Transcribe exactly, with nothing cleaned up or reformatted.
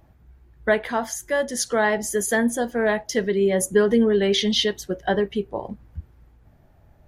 Rajkowska describes the sense of her activity as building relationships with other people.